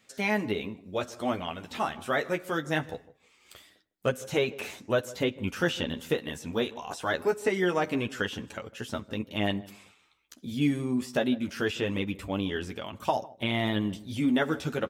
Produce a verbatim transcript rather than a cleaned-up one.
understanding what's going on in the times, right? Like, for example, let's take let's take nutrition and fitness and weight loss, right? Let's say you're like a nutrition coach or something, and you studied nutrition maybe twenty years ago in college, and you never took it